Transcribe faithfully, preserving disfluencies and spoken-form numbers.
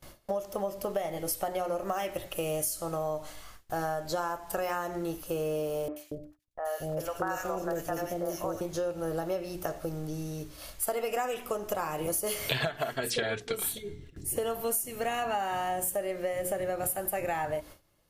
Molto molto bene lo spagnolo ormai, perché sono eh, già tre anni che, eh, che lo parlo praticamente ogni giorno della mia vita, quindi sarebbe grave il contrario. Se, se non Certo. fossi, se non fossi brava sarebbe, sarebbe abbastanza grave.